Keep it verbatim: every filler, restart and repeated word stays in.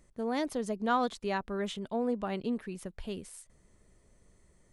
The Lancers acknowledged the apparition only by an increase of pace.